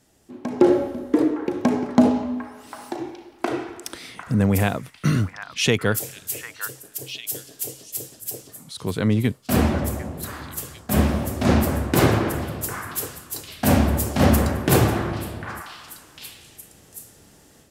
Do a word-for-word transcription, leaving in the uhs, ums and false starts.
And then we have shaker. Shaker. Shaker. It's cool. I mean, you could.